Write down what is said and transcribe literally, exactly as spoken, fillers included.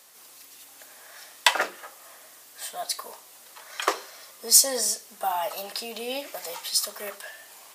So that's cool. This is by N Q D with a pistol grip